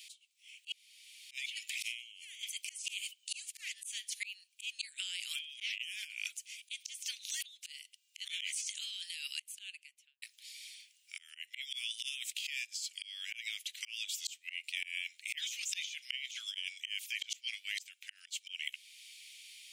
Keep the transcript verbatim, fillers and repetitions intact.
Because you've gotten sunscreen in your eye on oh, accident, yeah. and just a little bit. And right. was, oh, no, it's not a good time. All right. Meanwhile, a lot of kids are heading off to college this week, and here's what they should major in if they just want to waste their parents' money.